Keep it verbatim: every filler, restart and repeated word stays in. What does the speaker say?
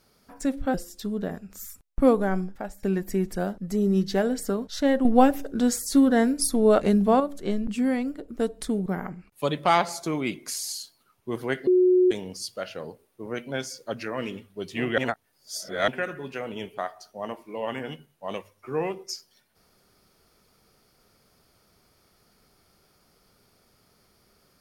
For students. Program facilitator Dini Geliso shared what the students were involved in during the program. For the past two weeks, we've witnessed something special. We've witnessed a journey with you guys. An incredible journey, in fact. One of learning, one of growth.